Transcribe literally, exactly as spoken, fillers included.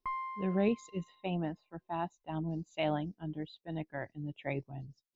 The race is famous for fast downwind sailing under spinnaker in the trade winds.